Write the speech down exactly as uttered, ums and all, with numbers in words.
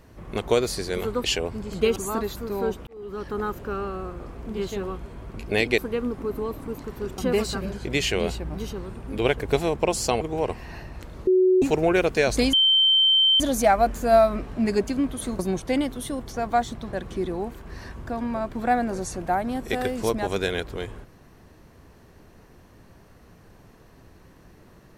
На кой да се извина? Дешева. Дешева срещу Златанаска Дешева. Не е гет. Съдебно производство искат също. Дешева. И Дишева. Дишева. Добре, какъв е въпросът? Само да говоря. Формулирате ясно. Те изразяват а, негативното си, възмущението си от а, вашето Кирилов към а, по време на заседанията. И какво и смят... е поведението ми?